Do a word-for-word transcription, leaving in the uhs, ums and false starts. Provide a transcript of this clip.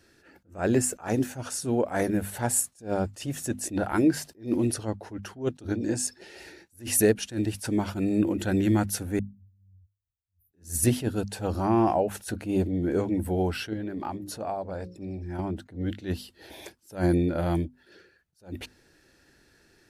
weil es einfach so eine fast äh, tiefsitzende Angst in unserer Kultur drin ist, sich selbstständig zu machen, Unternehmer zu werden, sichere Terrain aufzugeben, irgendwo schön im Amt zu arbeiten, ja, und gemütlich sein, ähm, sein